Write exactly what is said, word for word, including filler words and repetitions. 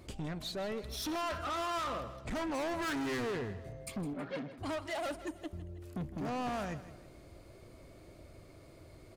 campsite? Shut up! Come over here! Okay. Calm down. God